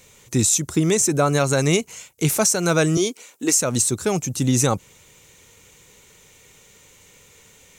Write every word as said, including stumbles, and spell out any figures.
été supprimés ces dernières années. Et face à Navalny, les services secrets ont utilisé un